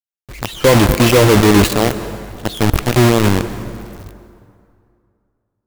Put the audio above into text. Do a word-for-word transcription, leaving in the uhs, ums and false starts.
L'histoire de plusieurs adolescents qui sont plus